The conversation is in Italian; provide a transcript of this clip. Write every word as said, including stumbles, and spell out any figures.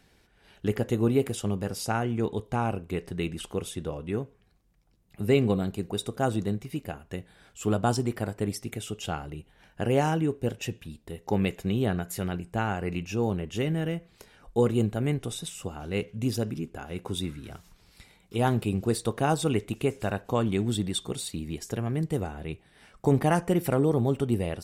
Le categorie che sono bersaglio o target dei discorsi d'odio vengono anche in questo caso identificate sulla base di caratteristiche sociali, reali o percepite, come etnia, nazionalità, religione, genere, orientamento sessuale, disabilità e così via. E anche in questo caso l'etichetta raccoglie usi discorsivi estremamente vari, con caratteri fra loro molto diversi,